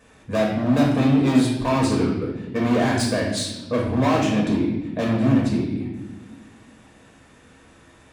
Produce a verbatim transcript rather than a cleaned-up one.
that nothing is positive in the aspects of homogeneity and unity.